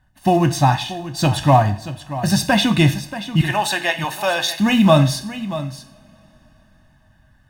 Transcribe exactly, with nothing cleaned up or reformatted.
forward slash forward subscribe. subscribe. As a special gift, a special you gift. can also get your first three months, three months